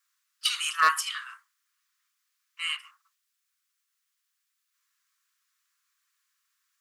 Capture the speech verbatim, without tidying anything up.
距离拉近了。